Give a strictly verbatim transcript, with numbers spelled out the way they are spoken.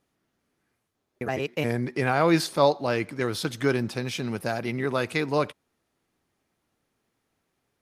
Right. And, and I always felt like there was such good intention with that. And you're like, hey, look,